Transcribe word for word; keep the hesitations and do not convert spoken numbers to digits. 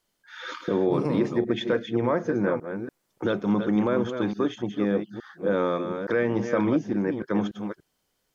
Вот. Если почитать внимательно, да, то мы понимаем, что источники э, крайне сомнительные, потому что